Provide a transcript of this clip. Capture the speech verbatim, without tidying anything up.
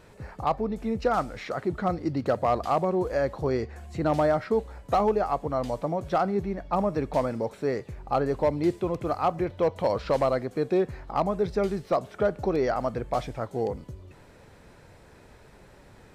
আপনি কি চান শাকিব খান ইদিকা পাল আবারও এক হয়ে সিনেমায় আসুক? তাহলে আপনার মতামত জানিয়ে দিন আমাদের কমেন্ট বক্সে। আর এরকম নিত্য নতুন আপডেট তথ্য সবার আগে পেতে আমাদের চ্যানেলটি সাবস্ক্রাইব করে আমাদের পাশে থাকুন।